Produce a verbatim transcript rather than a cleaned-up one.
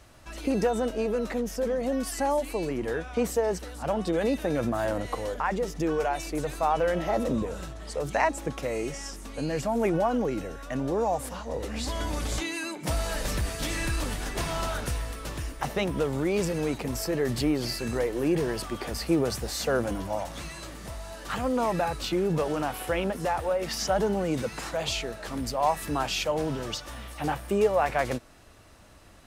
He doesn't even consider himself a leader. He says, I don't do anything of my own accord. I just do what I see the Father in heaven do. So if that's the case, then there's only one leader, and we're all followers. I think the reason we consider Jesus a great leader is because he was the servant of all. I don't know about you, but when I frame it that way, suddenly the pressure comes off my shoulders, and I feel like I can